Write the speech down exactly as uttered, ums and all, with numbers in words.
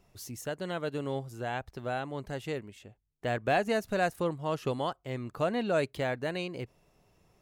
سیصد و نود و نه ضبط و منتشر میشه. در بعضی از پلتفرم ها شما امکان لایک کردن این اپ